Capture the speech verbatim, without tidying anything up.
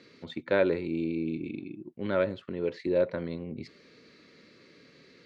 musicales y una vez en su universidad también hice